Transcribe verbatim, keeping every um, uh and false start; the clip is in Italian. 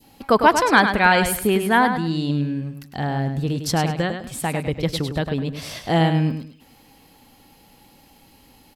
Ecco, qua c'è un'altra estesa di, uh, di Richard, ti sarebbe piaciuta, quindi... Um,